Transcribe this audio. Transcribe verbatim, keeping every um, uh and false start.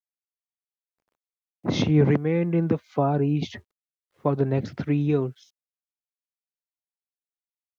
She remained in the Far East for the next three years.